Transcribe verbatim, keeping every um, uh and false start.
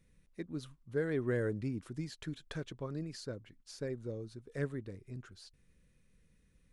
It was very rare indeed for these two to touch upon any subject save those of everyday interest.